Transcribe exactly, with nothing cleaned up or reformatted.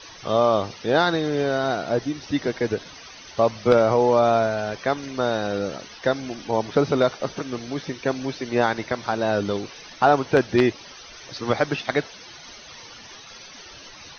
اه يعني قديم سيكا كده. طب هو كم كم هو مسلسل اكتر من موسم؟ كم موسم يعني؟ كم حلقة؟ لو حلقة مدتها قد ايه؟ بس ما بحبش حاجات.